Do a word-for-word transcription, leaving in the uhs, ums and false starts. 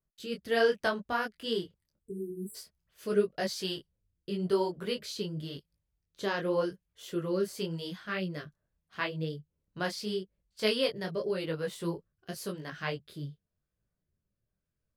ꯆꯤꯇ꯭ꯔꯜ ꯇꯝꯄꯥꯛꯀꯤ ꯐꯨꯔꯨꯞ ꯑꯁꯤ ꯏꯟꯗꯣ ꯒ꯭ꯔꯤꯛꯁꯤꯡꯒꯤ ꯆꯥꯔꯣꯜ ꯁꯨꯔꯣꯜꯁꯤꯡꯅꯤ ꯍꯥꯏꯅ ꯍꯥꯏꯅꯩ, ꯃꯁꯤ ꯆꯌꯦꯠꯅꯕ ꯑꯣꯏꯔꯕꯁꯨ ꯑꯁꯨꯝꯅ ꯍꯥꯏꯈꯤ꯫